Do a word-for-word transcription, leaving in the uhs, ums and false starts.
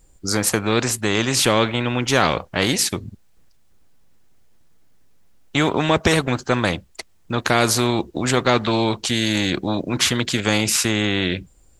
Os vencedores deles joguem no Mundial. É isso? E u- uma pergunta também. No caso, o jogador que, o- um time que vence